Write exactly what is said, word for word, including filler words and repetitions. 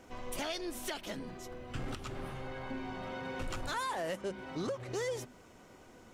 Ten seconds. Oh, look who's